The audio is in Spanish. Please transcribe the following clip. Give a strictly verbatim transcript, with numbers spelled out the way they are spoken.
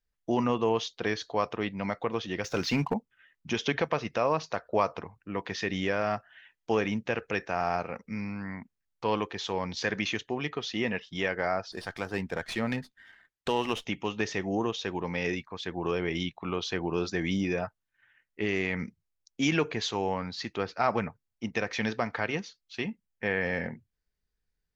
uno, dos, tres, cuatro y no me acuerdo si llega hasta el cinco. Yo estoy capacitado hasta cuatro, lo que sería poder interpretar mm, todo lo que son servicios públicos, sí, energía, gas, esa clase de interacciones, todos los tipos de seguros, seguro médico, seguro de vehículos, seguros de vida, em, y lo que son situaciones, ah, bueno, interacciones bancarias, ¿sí? Eh,